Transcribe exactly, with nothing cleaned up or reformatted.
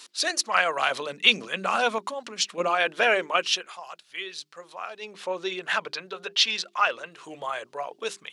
Since my arrival in England, I have accomplished what I had very much at heart, viz. Providing for the inhabitant of the Cheese Island whom I had brought with me.